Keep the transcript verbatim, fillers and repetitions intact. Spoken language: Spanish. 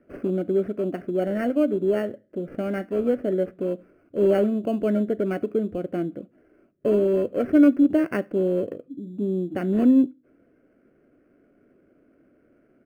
Si me tuviese que encasillar en algo, diría que son aquellos en los que eh, hay un componente temático importante. Eh, eso no quita a que mm, también